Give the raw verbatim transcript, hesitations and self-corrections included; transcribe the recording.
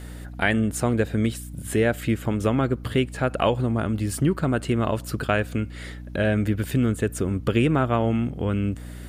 Ein Song, der für mich sehr viel vom Sommer geprägt hat, auch nochmal um dieses Newcomer-Thema aufzugreifen. Ähm, wir befinden uns jetzt so im Bremer Raum und